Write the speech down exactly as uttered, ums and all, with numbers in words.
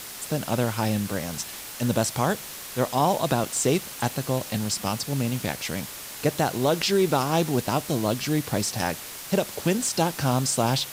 than other high-end brands. And the best part? They're all about safe, ethical, and responsible manufacturing. Get that luxury vibe without the luxury price tag. Hit up quince.com slash